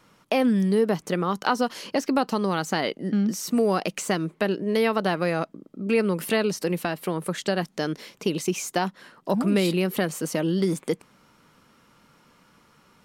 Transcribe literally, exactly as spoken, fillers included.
ännu bättre mat. Alltså, jag ska bara ta några så här mm. små exempel. När jag var där var jag, blev nog frälst ungefär från första rätten till sista. Och Oj. möjligen frälstes jag lite